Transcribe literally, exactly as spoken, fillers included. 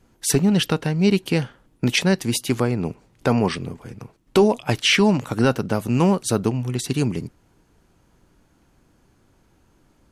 Соединенные Штаты Америки начинают вести войну, таможенную войну. То, о чем когда-то давно задумывались римляне.